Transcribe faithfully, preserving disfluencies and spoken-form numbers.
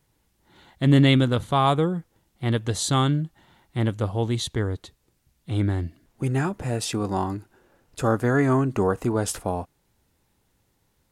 In the name of the Father, and of the Son, and of the Holy Spirit. Amen. We now pass you along to our very own Dorothy Westfall.